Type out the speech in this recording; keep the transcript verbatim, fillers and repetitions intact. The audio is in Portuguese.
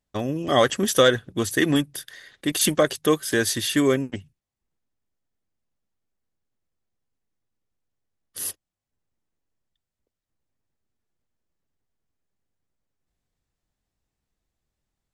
É uma ótima história. Gostei muito. O que que te impactou que você assistiu o anime?